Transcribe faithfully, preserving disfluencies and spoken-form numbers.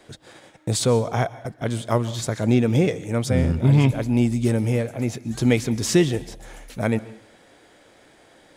And so I, I just, I was just like, I need him here. You know what I'm saying? Mm-hmm. I, just, I just need to get him here. I need to, to make some decisions. And I didn't.